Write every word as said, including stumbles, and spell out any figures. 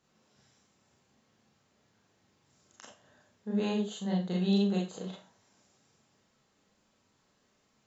вечный двигатель